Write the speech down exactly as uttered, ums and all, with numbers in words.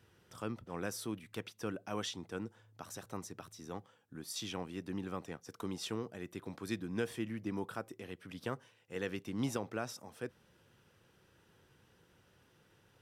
Trump dans l'assaut du Capitole à Washington par certains de ses partisans le six janvier deux mille vingt et un. Cette commission, elle était composée de neuf élus démocrates et républicains et elle avait été mise en place en fait